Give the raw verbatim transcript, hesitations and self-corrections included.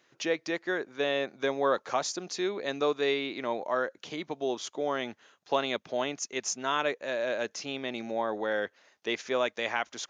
Jake Dicker, than than we're accustomed to. And though they, you know, are capable of scoring plenty of points, it's not a, a, a team anymore where they feel like they have to score